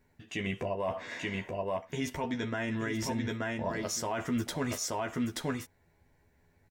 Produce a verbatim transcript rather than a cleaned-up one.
Jimmy Butler, Jimmy Butler. He's probably the main reason. Probably the main well, reason. Aside from the twenty, aside from the twenty.